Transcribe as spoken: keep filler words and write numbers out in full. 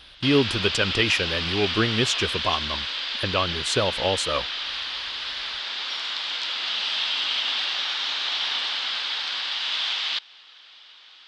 Yield to the temptation, and you will bring mischief upon them, and on yourself also.